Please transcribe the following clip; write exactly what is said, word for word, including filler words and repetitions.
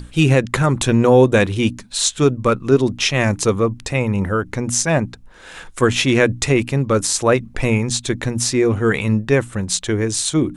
He had come to know that he stood but little chance of obtaining her consent, for she had taken but slight pains to conceal her indifference to his suit.